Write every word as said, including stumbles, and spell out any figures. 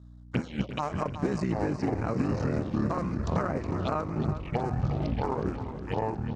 Uh, I'm busy, busy. How busy? Um, alright, um... Um, alright, um...